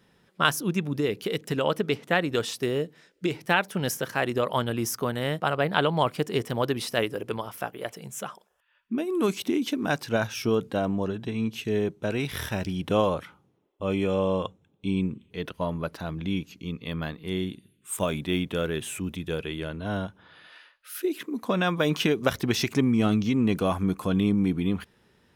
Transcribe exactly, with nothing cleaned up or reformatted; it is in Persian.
مسعودی بوده که اطلاعات بهتری داشته، بهتر تونسته خریدار آنالیز کنه، بنابراین الان مارکت اعتماد بیشتری داره به موفقیت این سهام. من این نکته‌ای که مطرح شد در مورد این که برای خریدار آیا این ادغام و تملیک، این ام ان ای فایده‌ای داره، سودی داره یا نه، فکر میکنم و اینکه وقتی به شکل میانگین نگاه میکنیم میبینیم